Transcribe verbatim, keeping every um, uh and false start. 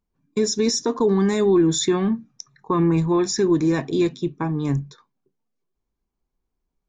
Es visto como una evolución con mejor seguridad y equipamiento.